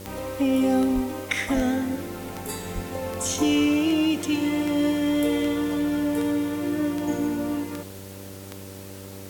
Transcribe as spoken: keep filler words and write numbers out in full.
有颗起点。